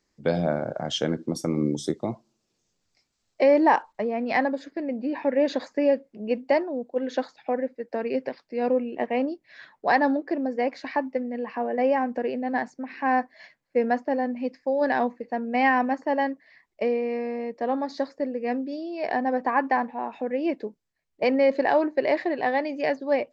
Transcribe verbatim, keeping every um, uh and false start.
بها عشانك مثلا الموسيقى؟ إيه لا، يعني انا بشوف ان دي حرية شخصية جدا، وكل شخص حر في طريقة اختياره للاغاني. وانا ممكن ما ازعجش حد من اللي حواليا عن طريق ان انا اسمعها في مثلا هيدفون او في سماعة مثلا. إيه طالما الشخص اللي جنبي انا بتعدى عن حريته، لان في الاول وفي الاخر الاغاني دي اذواق.